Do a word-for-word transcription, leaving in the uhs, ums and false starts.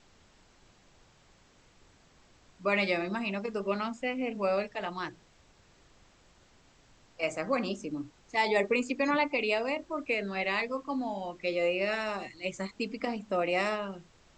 Bueno, yo me imagino que tú conoces el juego del calamar. Ese es buenísimo. O sea, yo al principio no la quería ver porque no era algo como que yo diga esas típicas historias